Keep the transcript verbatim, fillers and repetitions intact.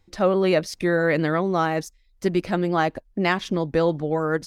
totally obscure in their own lives to becoming like national billboards